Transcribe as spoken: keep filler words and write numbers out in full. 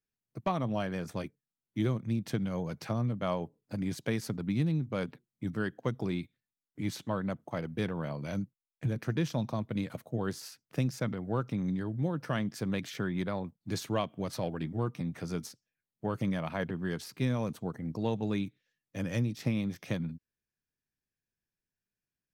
the bottom line is, like, you don't need to know a ton about a new space at the beginning, but you very quickly, you smarten up quite a bit around that. And a traditional company, of course, things have been working, and you're more trying to make sure you don't disrupt what's already working, because it's working at a high degree of scale, it's working globally, and any change can